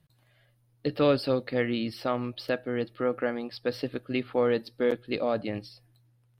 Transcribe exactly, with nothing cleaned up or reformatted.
It also carries some separate programming specifically for its Berkeley audience.